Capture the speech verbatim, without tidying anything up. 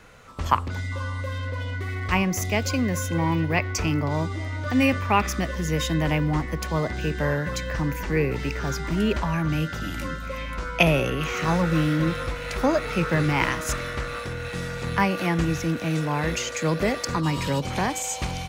Pop. I am sketching this long rectangle and the approximate position that I want the toilet paper to come through, because we are making a Halloween toilet paper mask. I am using a large drill bit on my drill press